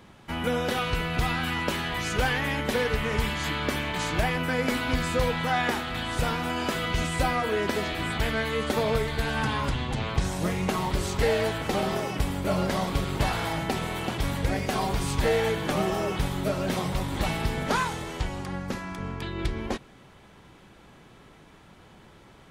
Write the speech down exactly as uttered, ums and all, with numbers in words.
Blood on the fire, this land fed a nation. This land made me so proud. Sons are sorry, this is memories for you now. Rain on the scarecrow, blood on the fire. Rain on the scarecrow, blood on the fire.